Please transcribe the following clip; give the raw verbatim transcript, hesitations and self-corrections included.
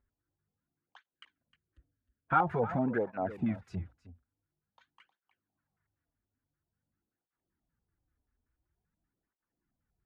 Half of hundred na fifty.